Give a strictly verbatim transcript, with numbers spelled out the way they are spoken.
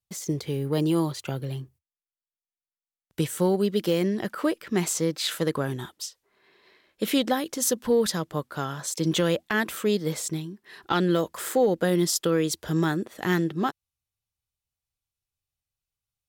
listen to when you're struggling. Before we begin, a quick message for the grown-ups. If you'd like to support our podcast, enjoy ad-free listening, unlock four bonus stories per month, and much